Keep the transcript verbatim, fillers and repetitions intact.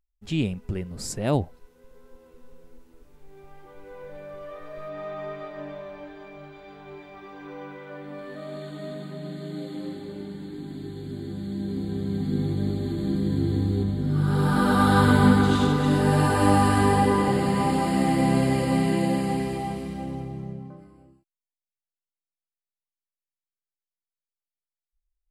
de Em Pleno Céu?